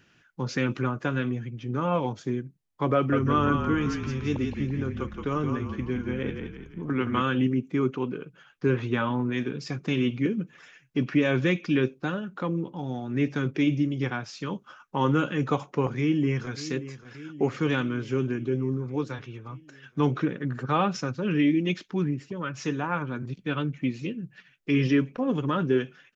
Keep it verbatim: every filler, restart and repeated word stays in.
on s'est implanté en Amérique du Nord, on s'est probablement un peu inspiré des cuisines autochtones mais qui devaient être probablement limitées autour de, de viande et de certains légumes. Et puis avec le temps, comme on est un pays d'immigration, on a incorporé les recettes au fur et à mesure de, de nos nouveaux arrivants. Donc, grâce à ça, j'ai eu une exposition assez large à différentes cuisines et j'ai pas vraiment de